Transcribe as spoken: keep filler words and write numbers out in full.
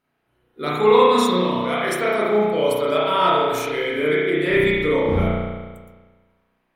La colonna sonora è stata composta da Aaron Schroeder e David Grohl.